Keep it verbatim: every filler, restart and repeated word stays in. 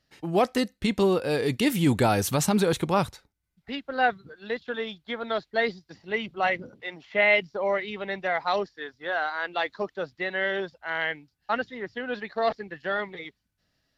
What did people uh, give you guys? Was haben sie euch gebracht? People have literally given us places to sleep, like in sheds or even in their houses, yeah, and like cooked us dinners. And honestly, as soon as we crossed into Germany,